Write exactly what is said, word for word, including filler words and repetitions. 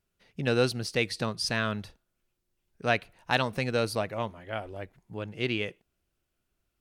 you know, those mistakes don't sound like, I don't think of those like, oh my God, like what an idiot.